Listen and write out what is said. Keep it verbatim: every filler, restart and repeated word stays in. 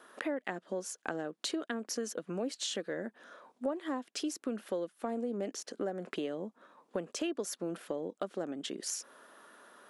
Pared apples allow two ounces of moist sugar, one half teaspoonful of finely minced lemon peel, one tablespoonful of lemon juice.